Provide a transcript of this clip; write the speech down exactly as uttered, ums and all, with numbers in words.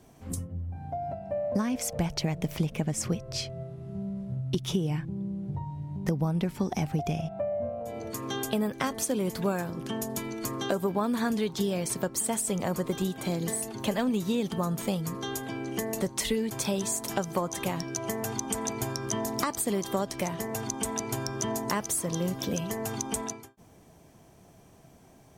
Life's better at the flick of a switch. IKEA. The wonderful everyday. In an absolute world, over one hundred years of obsessing over the details can only yield one thing. The true taste of vodka. Absolute vodka. Absolutely.